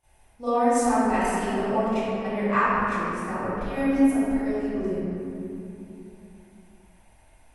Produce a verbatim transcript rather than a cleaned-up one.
Laura saw Bessie in the orchard under apple trees that were pyramids of pearly blue.